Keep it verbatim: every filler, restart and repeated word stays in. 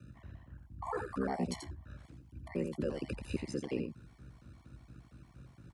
Regret, praised Billy confusedly.